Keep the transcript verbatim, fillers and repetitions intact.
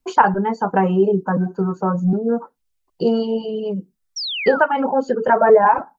puxado, né? Só para ele, fazer tudo sozinho. E eu também não consigo trabalhar